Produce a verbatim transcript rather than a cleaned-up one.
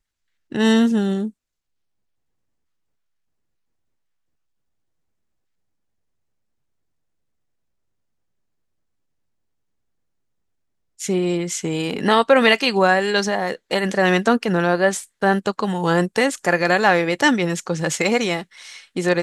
Ujú. Sí, sí. No, pero mira que igual, o sea, el entrenamiento, aunque no lo hagas tanto como antes, cargar a la bebé también es cosa seria. Y sobre